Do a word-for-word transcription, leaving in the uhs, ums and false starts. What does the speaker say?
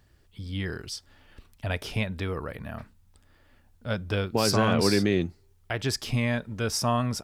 years, and I can't do it right now. Uh, the Why songs, is that? What do you mean? I just can't. The songs